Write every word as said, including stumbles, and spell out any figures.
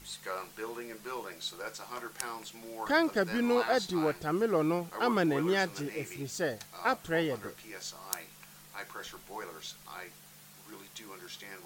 Kanka bino adi watermelon no ama nani adi efiri se aprɛ yɛ de.